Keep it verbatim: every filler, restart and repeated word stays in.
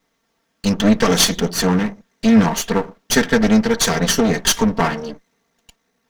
Intuita la situazione, il nostro cerca di rintracciare i suoi ex compagni.